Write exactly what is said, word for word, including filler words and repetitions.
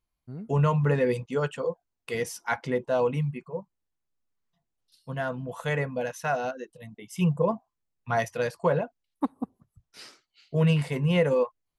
¿Mm? un hombre de veintiocho que es atleta olímpico, una mujer embarazada de treinta y cinco, maestra de escuela, un ingeniero